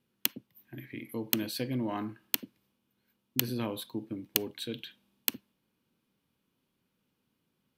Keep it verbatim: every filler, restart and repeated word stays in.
And if we open a second one, this is how Scoop imports it.